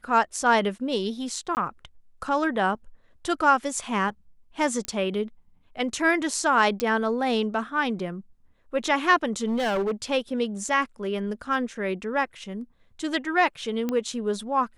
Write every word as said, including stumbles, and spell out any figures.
caught sight of me, he stopped, colored up, took off his hat, hesitated, and turned aside down a lane behind him, which I happened to know would take him exactly in the contrary direction to the direction in which he was walking.